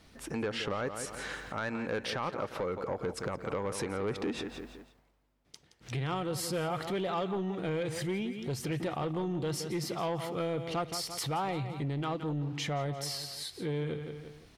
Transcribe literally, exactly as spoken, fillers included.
in der Schweiz einen äh, Charterfolg auch jetzt gehabt mit eurer Single, richtig? Genau, das äh, aktuelle Album äh, Three, das dritte Album, das ist auf äh, Platz zwei in den Albumcharts äh,